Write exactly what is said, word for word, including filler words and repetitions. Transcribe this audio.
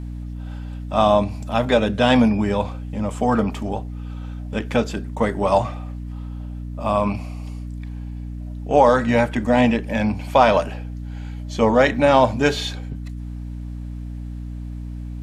Um, I've got a diamond wheel in a Fordham tool that cuts it quite well. Um, or you have to grind it and file it. So right now this